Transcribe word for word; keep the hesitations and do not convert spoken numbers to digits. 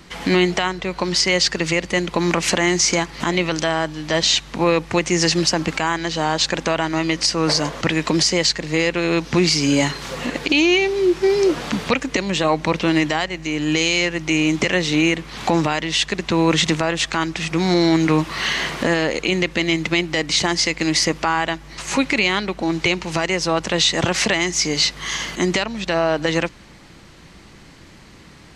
No entanto, eu comecei a escrever tendo como referência a nível da, das poetisas moçambicanas a escritora Noemi de Souza, porque comecei a escrever poesia. E porque temos a oportunidade de ler, de interagir com vários escritores de vários cantos do mundo, uh, independentemente da distância que nos separa. Fui criando com o tempo várias outras referências. Em termos da, das referências,